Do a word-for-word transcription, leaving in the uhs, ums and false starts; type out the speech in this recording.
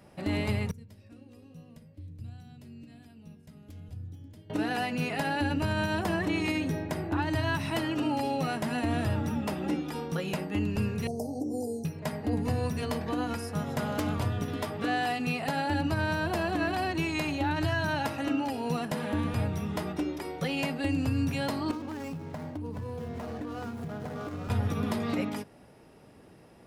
باني آمالي على حلم وهم طيب وهو قلبه صخر. باني آمالي على حلم وهم طيب قلبي وهو قلبه صخر.